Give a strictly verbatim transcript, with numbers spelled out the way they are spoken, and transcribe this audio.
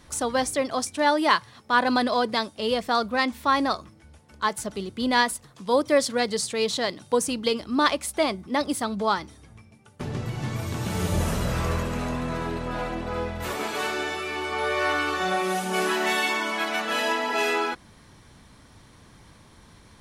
sa Western Australia para manood ng A F L Grand Final. At sa Pilipinas, voters registration posibleng ma-extend ng isang buwan.